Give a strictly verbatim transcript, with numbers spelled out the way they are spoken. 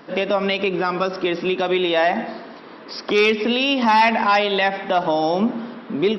तो हमने एक एग्जांपल स्केर्सली का भी लिया है। Scarcely had I left the home,